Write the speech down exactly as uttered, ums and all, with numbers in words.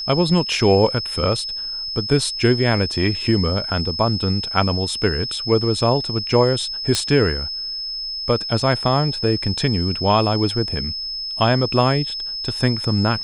I was not sure at first, but this joviality, humour, and abundant animal spirits were the result of a joyous hysteria. But as I found they continued while I was with him, I am obliged to think them natural.